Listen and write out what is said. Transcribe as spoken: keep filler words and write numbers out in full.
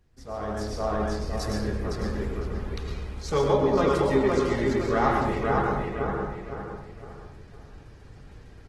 Sides, sides, it's going to differ, it's going to differ. So what we'd like to do is use gravity, gravity, gravity.